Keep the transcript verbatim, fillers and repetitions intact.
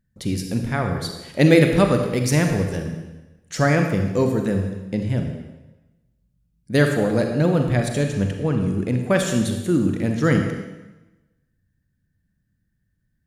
and powers, and made a public example of them, triumphing over them in him. Therefore let no one pass judgment on you in questions of food and drink,